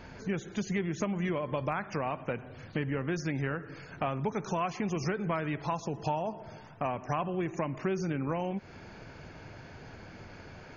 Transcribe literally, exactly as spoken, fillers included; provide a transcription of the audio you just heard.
Just, just to give you some of you a, a backdrop that maybe you're visiting here, uh, the book of Colossians was written by the Apostle Paul, uh, probably from prison in Rome.